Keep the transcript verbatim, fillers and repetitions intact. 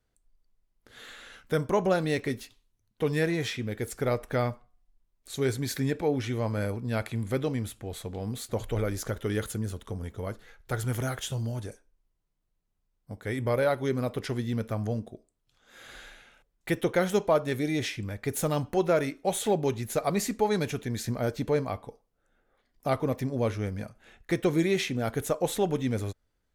Ten problém je, keď to neriešime, keď skrátka svoje zmysly nepoužívame nejakým vedomým spôsobom z tohto hľadiska, ktorý ja chcem dnes odkomunikovať, tak sme v reakčnom móde. Okay? Iba reagujeme na to, čo vidíme tam vonku. Keď to každopádne vyriešime, keď sa nám podarí oslobodiť sa, a my si povieme, čo ty myslím, a ja ti poviem ako. A ako nad tým uvažujem ja. Keď to vyriešime a keď sa oslobodíme zo